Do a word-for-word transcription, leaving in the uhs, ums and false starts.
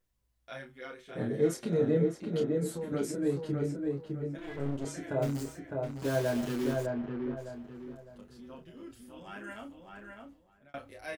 Yani eski Nedim, eski Nedim sonrası ve iki bin ve iki bin öncesi tarzı tarzı değerlendirebiliriz.